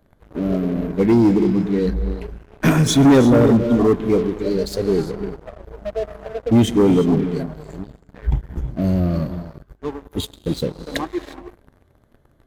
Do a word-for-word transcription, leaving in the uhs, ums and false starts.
ಗಡಿ ಇದ್ರ ಬಗ್ಗೆ ಸೀನಿಯರ್ ಲಾಯರ್ ಒಟ್ಟಿಗೆ ಬಗ್ಗೆ ಸಭೆ ಇದೆ ಪಿಯೂಷ್ ಗೋಯಲ್ ಅವ್ರ ಬಗ್ಗೆ ಇಷ್ಟು ಕೆಲಸ